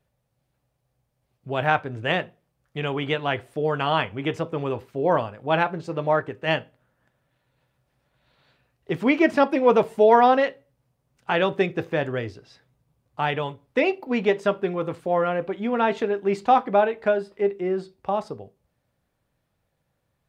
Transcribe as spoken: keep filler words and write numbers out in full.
what happens then? You know, we get like four nine. We get something with a four on it. What happens to the market then? If we get something with a four on it, I don't think the Fed raises. I don't think we get something with a four on it, but you and I should at least talk about it because it is possible.